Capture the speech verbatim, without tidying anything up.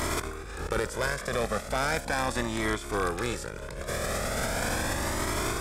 but it's lasted over five thousand years for a reason.